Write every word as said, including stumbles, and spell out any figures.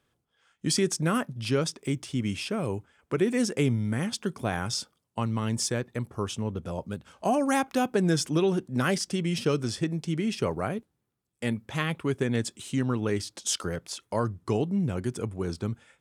You see, it's not just a T V show, but it is a masterclass on mindset and personal development, all wrapped up in this little nice T V show, this hidden T V show, right? And packed within its humor-laced scripts are golden nuggets of wisdom